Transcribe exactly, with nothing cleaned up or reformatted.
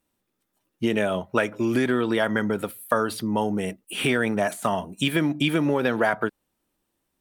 You know, like, literally, I remember the first moment hearing that song, even even more than rappers